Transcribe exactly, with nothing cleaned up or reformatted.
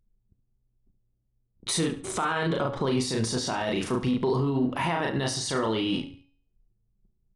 to find a place in society for people who haven't necessarily